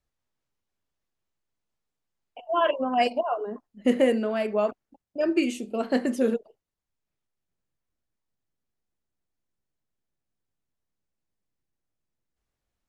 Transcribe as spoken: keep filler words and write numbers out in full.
Claro, não é igual, né? Não é igual, é um bicho, claro.